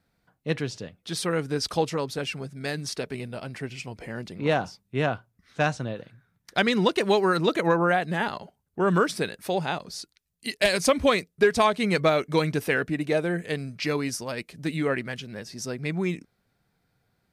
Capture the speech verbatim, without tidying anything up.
Interesting. Just sort of this cultural obsession with men stepping into untraditional parenting roles. Yeah, yeah. Fascinating. I mean, look at what we're look at where we're at now. We're immersed in it. Full House. At some point, they're talking about going to therapy together, and Joey's like, that you already mentioned this. He's like, maybe we